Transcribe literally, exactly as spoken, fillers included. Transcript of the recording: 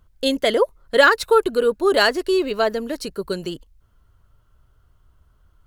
ఇంతలో, రాజ్కోట్ గ్రూపు రాజకీయ వివాదంలో చిక్కుకుంది.